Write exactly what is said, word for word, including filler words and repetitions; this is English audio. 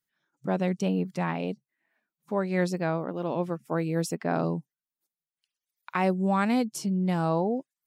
brother Dave died four years ago, or a little over four years ago, I wanted to know